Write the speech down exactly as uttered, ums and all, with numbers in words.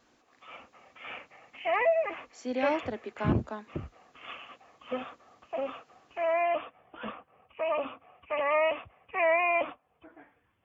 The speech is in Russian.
сериал тропиканка.